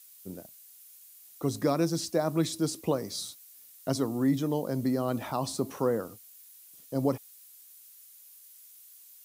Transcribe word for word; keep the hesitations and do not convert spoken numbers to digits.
than that. Because God has established this place as a regional and beyond house of prayer. And what